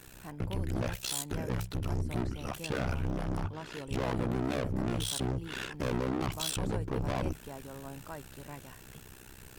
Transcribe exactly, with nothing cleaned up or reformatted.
Hän kohotti vastaan jäyrästi katsaukseen kelloa. Lasi oli täynnä, eikä liikkunut, vaan osoittivat hetkeä, jolloin kaikki räjähti.